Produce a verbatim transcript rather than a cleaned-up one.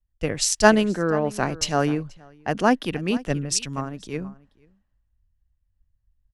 They're stunning girls, I tell you. I'd like you to meet them, Mister Montague.